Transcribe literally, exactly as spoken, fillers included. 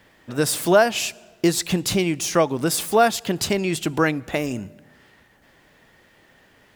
This flesh is continued struggle. This flesh continues to bring pain.